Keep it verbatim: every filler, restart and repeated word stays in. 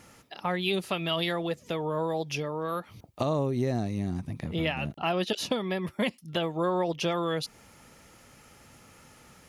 Are you familiar with the rural juror? Oh, yeah, yeah, I think I've heard Yeah, that. I was just remembering the rural jurors.